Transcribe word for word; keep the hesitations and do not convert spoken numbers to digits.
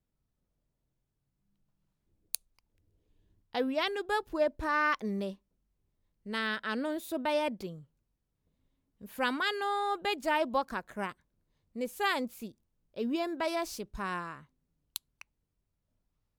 Awia no bɛpue paa nnɛ, na ano nso bɛyɛ den. Mframa no bɛgyae bɔ kakra, ne saa nti, ewiem bɛyɛ hye paa.